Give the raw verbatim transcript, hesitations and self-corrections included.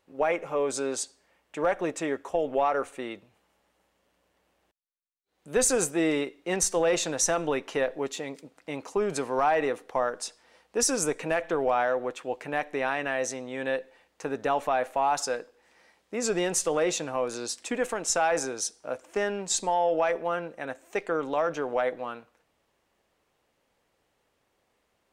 white hoses directly to your cold water feed. This is the installation assembly kit, which in includes a variety of parts. This is the connector wire, which will connect the ionizing unit to the Delphi faucet. These are the installation hoses, two different sizes, a thin, small white one and a thicker, larger white one.